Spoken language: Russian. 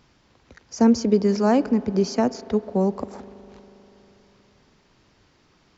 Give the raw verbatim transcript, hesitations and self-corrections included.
сам себе дизлайк на пятьдесят сто колков